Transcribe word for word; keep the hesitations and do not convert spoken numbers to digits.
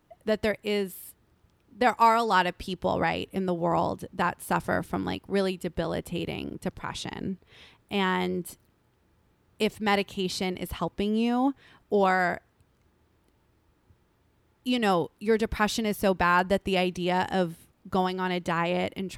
that there is, there are a lot of people, right, in the world that suffer from like really debilitating depression. And if medication is helping you, or, you know, your depression is so bad that the idea of going on a diet and